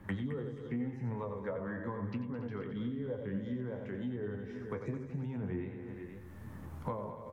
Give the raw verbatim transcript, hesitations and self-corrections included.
You are experiencing the love of God, where you're going deeper into it year after year after year with His community. Well,